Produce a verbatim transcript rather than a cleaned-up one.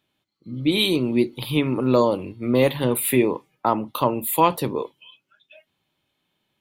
Being with him alone made her feel uncomfortable.